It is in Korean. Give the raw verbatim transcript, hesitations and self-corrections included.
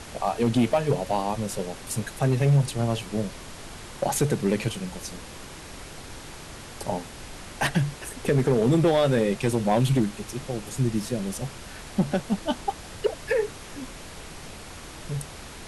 아 여기 빨리 와봐 하면서 막 무슨 급한 일 생긴 것처럼 해가지고 왔을 때 놀래켜주는 거지. 어. 걔는 그럼 오는 동안에 계속 마음 졸이고 있겠지? 어 무슨 일이지 하면서.